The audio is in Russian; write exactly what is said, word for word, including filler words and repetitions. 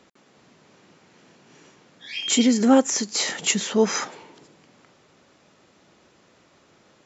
через двадцать часов